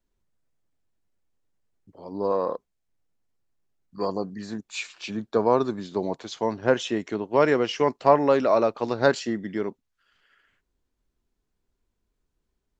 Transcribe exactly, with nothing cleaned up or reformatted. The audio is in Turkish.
Valla valla bizim çiftçilik de vardı. Biz domates falan her şeyi ekiyorduk. Var ya, ben şu an tarlayla alakalı her şeyi biliyorum.